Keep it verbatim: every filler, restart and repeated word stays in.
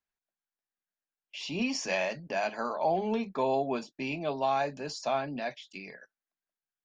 She said that her only goal was being alive this time next year.